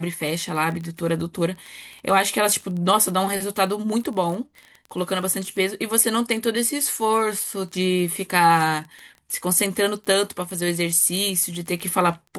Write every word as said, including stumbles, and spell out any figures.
e fecha lá, abdutora, adutora. Eu acho que elas, tipo, nossa, dá um resultado muito bom, colocando bastante peso. E você não tem todo esse esforço de ficar se concentrando tanto pra fazer o exercício, de ter que falar,